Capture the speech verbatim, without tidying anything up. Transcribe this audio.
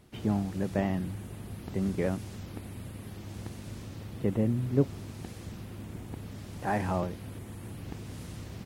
Pion Le Ben Tinh dưỡng cho đến lúc đại hội